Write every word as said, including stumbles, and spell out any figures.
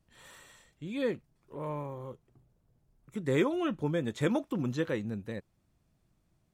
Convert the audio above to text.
이게 어, 그 내용을 보면요. 제목도 문제가 있는데